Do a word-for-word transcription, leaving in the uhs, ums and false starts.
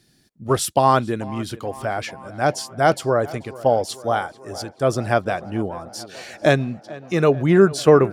respond in a musical fashion. And that's that's where I think it falls flat, is it doesn't have that nuance. And in a weird sort of